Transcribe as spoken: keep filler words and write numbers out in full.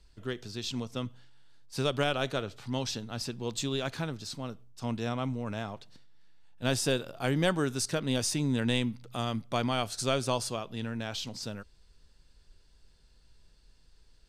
a great position with them. Said, Brad, I got a promotion. I said, well, Julie, I kind of just want to tone down. I'm worn out. And I said, I remember this company, I seen their name um, by my office because I was also out in the International Center.